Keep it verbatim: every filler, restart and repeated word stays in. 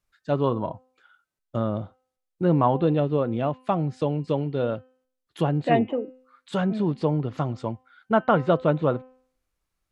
叫做什么？呃，那个矛盾叫做你要放松中的专注，专注，专注中的放松。嗯、那到底是要专注还是